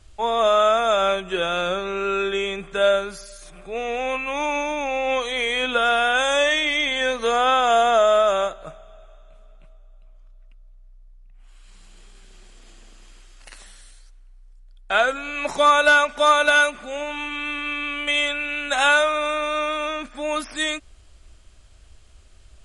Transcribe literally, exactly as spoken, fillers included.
وَأَجَلٍ لِتَسْكُنُوا إِلَيْهَا أَنْ خَلَقَ لَكُم مِّنْ أَنفُسِكُمْ